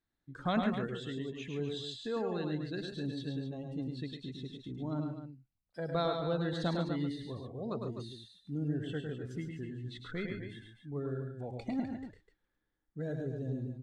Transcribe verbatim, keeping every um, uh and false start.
controversy, which was still in existence in nineteen sixty to sixty-one, about whether some of these, well, all of these lunar circular features, these craters, were volcanic rather than